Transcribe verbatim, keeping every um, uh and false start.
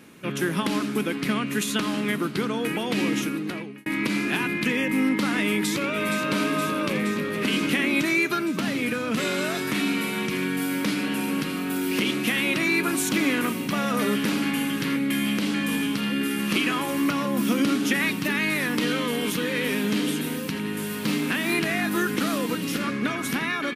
Felt your heart with a country song every good old boy should know. I didn't think so. He can't even bait a hook. He can't even skin a bug. He don't know who Jack Daniels is. Ain't ever drove a truck, knows how to